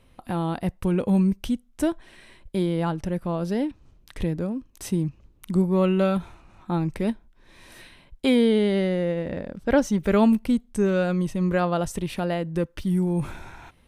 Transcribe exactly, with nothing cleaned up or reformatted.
uh, Apple HomeKit e altre cose, credo, sì, Google anche. E però sì, per HomeKit mi sembrava la striscia L E D più